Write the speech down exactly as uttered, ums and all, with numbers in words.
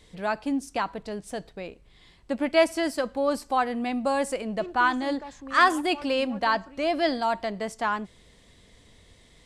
Rakhin's capital Satwe. The protesters opposed foreign members in the panel as they claimed that they will not understand